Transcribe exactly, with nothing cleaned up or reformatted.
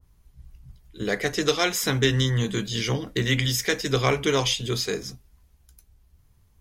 La cathédrale Saint-Bénigne de Dijon est l'église cathédrale de l'archidiocèse.